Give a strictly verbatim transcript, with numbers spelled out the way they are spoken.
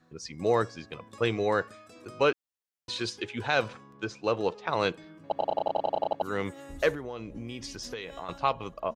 to see more because he's going to play more. But it's just, if you have this level of talent room, everyone needs to stay on top of uh,